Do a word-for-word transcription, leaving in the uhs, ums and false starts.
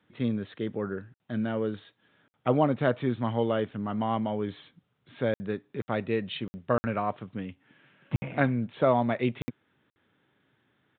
eighteen, the skateboarder, and that was, I wanted tattoos my whole life, and my mom always said that if I did, she would burn it off of me. And so on my eighteenth,